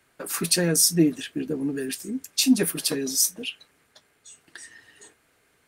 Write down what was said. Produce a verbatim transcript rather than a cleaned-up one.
fırça yazısı değildir. Bir de bunu belirteyim. Çince fırça yazısıdır.